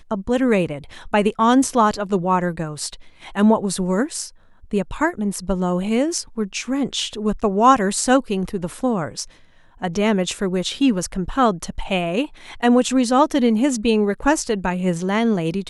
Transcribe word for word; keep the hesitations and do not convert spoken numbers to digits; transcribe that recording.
obliterated by the onslaught of the water ghost. And what was worse, the apartments below his were drenched with the water soaking through the floors, a damage for which he was compelled to pay, and which resulted in his being requested by his landlady